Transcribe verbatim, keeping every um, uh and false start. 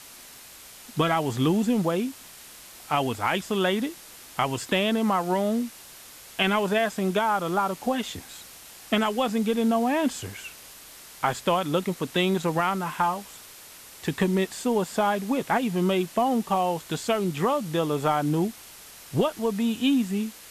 But I was losing weight. I was isolated. I was staying in my room. And I was asking God a lot of questions. And I wasn't getting no answers. I started looking for things around the house to commit suicide with. I even made phone calls to certain drug dealers I knew. What would be easy